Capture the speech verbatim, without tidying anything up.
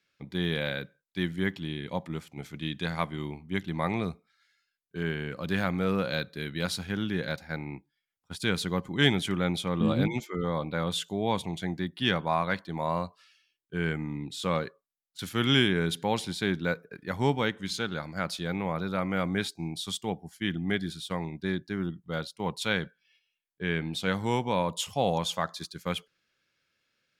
Og det er, det er virkelig opløftende, fordi det har vi jo virkelig manglet. Øh, og det her med, at øh, vi er så heldige, at han præsterer så godt på U enogtyve-landsholdet mm-hmm. og anfører, og der også scorer og sådan nogle ting, det giver bare rigtig meget. Øhm, så selvfølgelig sportsligt set, jeg håber ikke, vi sælger ham her til januar. Det der med at miste en så stor profil midt i sæsonen, det, det vil være et stort tab. Øhm, så jeg håber og tror også faktisk det første